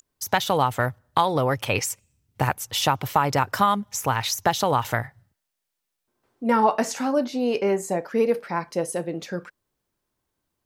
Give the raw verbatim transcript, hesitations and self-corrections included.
Special offer, all lowercase. That's shopify.com slash special offer. Now, astrology is a creative practice of interpreting